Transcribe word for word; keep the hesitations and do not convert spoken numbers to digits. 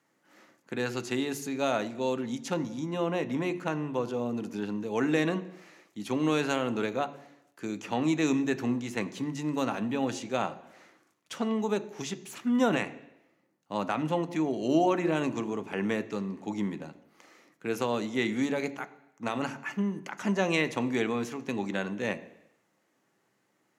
그래서 제이에스가 이거를 이천이 년에 리메이크한 버전으로 들으셨는데 원래는 이 종로에서라는 노래가 그 경희대 음대 동기생 김진건 안병호 씨가 천구백구십삼 년에 어, 남성 듀오 오월이라는 그룹으로 발매했던 곡입니다. 그래서 이게 유일하게 딱 남은 한, 딱 한 장의 정규 앨범에 수록된 곡이라는데